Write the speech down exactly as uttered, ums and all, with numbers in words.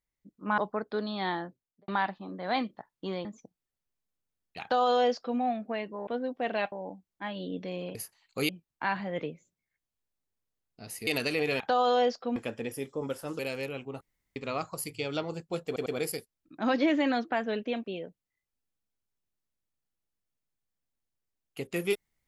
más oportunidad de margen de venta y de ganancia. Claro. Todo es como un juego súper rápido ahí de Es- Oye, ajedrez. así es. Natalia, mira, Todo es me como, encantaría seguir conversando, para ver algunas cosas de trabajo, así que hablamos después, ¿te, te parece? oye, se nos pasó el tiempo. Que estés bien.